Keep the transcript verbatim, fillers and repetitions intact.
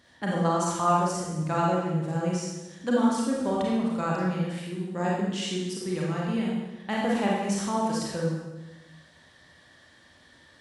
and the last harvest had been gathered in the valleys, the master bethought him of gathering in a few ripened shoots of the young idea, and of having his harvest home.